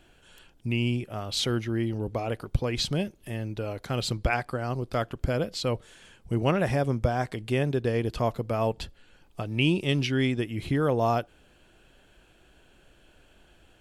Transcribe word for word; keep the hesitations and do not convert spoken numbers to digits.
knee uh, surgery and robotic replacement, and uh, kind of some background with Doctor Pettit. So we wanted to have him back again today to talk about a knee injury that you hear a lot.